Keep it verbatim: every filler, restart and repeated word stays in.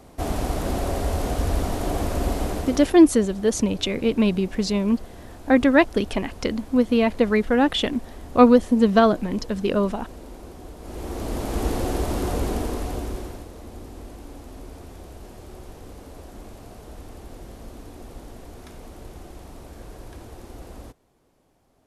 The differences of this nature, it may be presumed, are directly connected with the act of reproduction, or with the development of the ova.